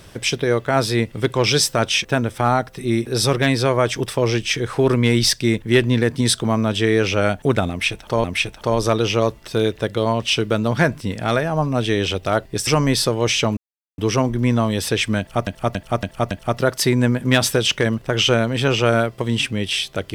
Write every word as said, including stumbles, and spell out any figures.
przy tej okazji wykorzystać ten fakt i zorganizować, utworzyć chór miejski w Wiedni-Letnisku. Mam nadzieję, że uda nam się to. To, nam się to. to zależy od tego, czy będą chętni, ale ja mam nadzieję, że tak. Jest dużą miejscowością, dużą gminą, jesteśmy atrakcyjnym miasteczkiem, także myślę, że powinniśmy mieć taki